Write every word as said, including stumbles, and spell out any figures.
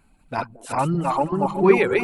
That's unknown query.